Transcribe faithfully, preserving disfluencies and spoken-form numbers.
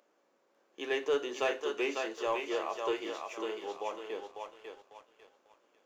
He later decided to base himself here after his children were born here.